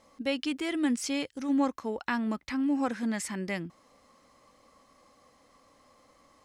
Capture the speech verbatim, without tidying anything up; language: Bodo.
बे गिदिर मोनसे रूमरखौ आं मोगथां महर होनो सान्दों.